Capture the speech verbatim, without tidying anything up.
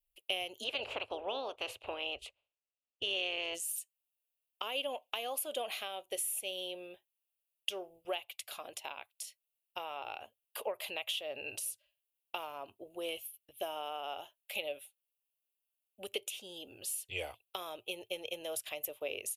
an even critical role at this point is I don't, I also don't have the same direct contact uh, or connections um, with the kind of, with the teams yeah. um, in, in, in those kinds of ways.